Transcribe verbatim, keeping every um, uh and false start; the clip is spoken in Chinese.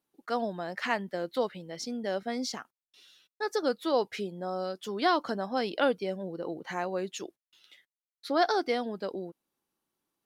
跟我们看的作品的心得分享。那这个作品呢，主要可能会以 二点五 的舞台为主。所谓 二点五 的舞